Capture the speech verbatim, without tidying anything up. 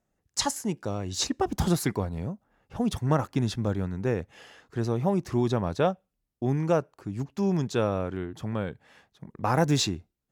찼으니까 이 실밥이 터졌을 거 아니에요? 형이 정말 아끼는 신발이었는데, 그래서 형이 들어오자마자 온갖 그 육두 문자를 정말, 정말 말하듯이